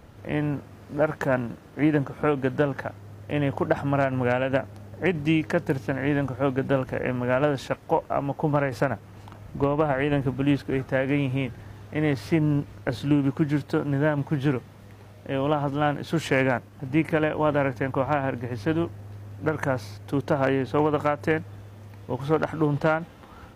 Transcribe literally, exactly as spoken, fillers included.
in dharkan ciidanka xoogga dalka inay ku dhex maraan magaalada ciddii ka tirsan ciidanka xoogga dalka ee magaalada shaqo ama ku maraysana goobaha ciidanka booliisku ay taagan yihiin inay si asluubi ku jirto nidaam ku jiro ay ula hadlaan isu sheegaan haddii kale waad aragteen kooxaha hargixisadu dharkaas tuutaha ayay soo wada qaateen oo ku soo dhex dhuuntaan